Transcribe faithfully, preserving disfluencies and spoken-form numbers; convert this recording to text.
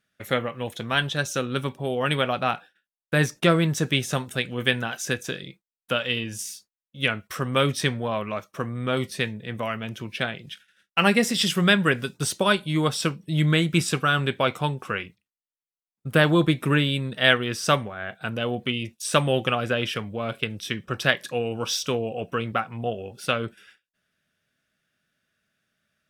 further up north to Manchester, Liverpool, or anywhere like that, there's going to be something within that city that is, you know, promoting wildlife, promoting environmental change. And I guess it's just remembering that despite you are su- you may be surrounded by concrete, there will be green areas somewhere, and there will be some organisation working to protect or restore or bring back more. So